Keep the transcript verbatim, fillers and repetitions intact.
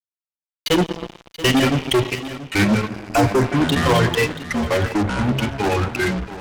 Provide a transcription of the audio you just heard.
Kenya to Kenya, I could do the all day, I could do the all day.